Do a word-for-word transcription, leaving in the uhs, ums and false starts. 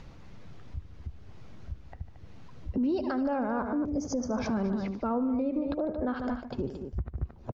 Wie andere Arten ist es wahrscheinlich baumlebend und nachtaktiv.